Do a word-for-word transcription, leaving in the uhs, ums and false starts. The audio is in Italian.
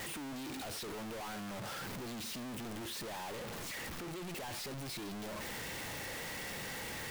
studi al secondo anno dell'istituto industriale per dedicarsi al disegno